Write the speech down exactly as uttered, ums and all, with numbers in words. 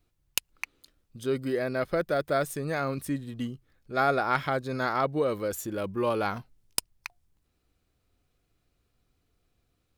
Dzogoe ene ƒe tata si nye aŋutiɖiɖi la le axadzi na abo eve si le blɔ la.